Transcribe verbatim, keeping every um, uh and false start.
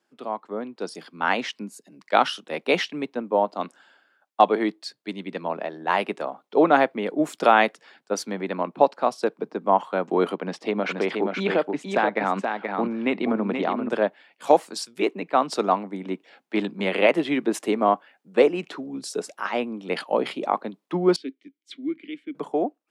daran gewöhnt, dass ich meistens einen Gast oder eine Gästin mit an Bord habe. Aber heute bin ich wieder mal alleine da. Die Ona hat mir aufgetragen, dass wir wieder mal einen Podcast machen, wo ich über ein Thema spreche, wo ich etwas zu sagen habe und nicht immer nur die anderen. Ich hoffe, es wird nicht ganz so langweilig, weil wir reden heute über das Thema, welche Tools das eigentlich eure Agentur Zugriff bekommen.